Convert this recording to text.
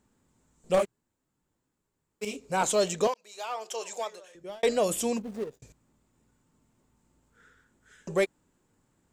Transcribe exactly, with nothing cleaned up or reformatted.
No, now, so as you gonna be, I don't told you, you want to, you already know, soon position. Break.